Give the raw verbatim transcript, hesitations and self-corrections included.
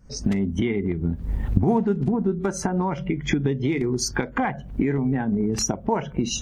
дерево. Будут, будут босоножки к чудо-дереву скакать, и румяные сапожки